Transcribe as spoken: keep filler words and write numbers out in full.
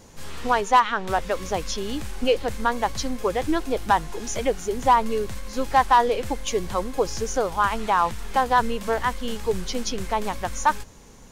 Ngoài ra hàng loạt động giải trí, nghệ thuật mang đặc trưng của đất nước Nhật Bản cũng sẽ được diễn ra như Yukata lễ phục truyền thống của xứ sở hoa anh đào, Kagami Baraaki cùng chương trình ca nhạc đặc sắc.